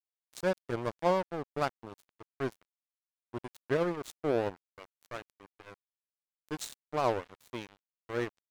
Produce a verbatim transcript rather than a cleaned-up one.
set in the horrible blackness of the prison, with its various forms of frightening death, this flower seemed bravely